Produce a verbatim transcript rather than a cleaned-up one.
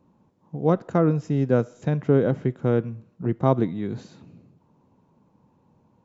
what currency does Central African Republic use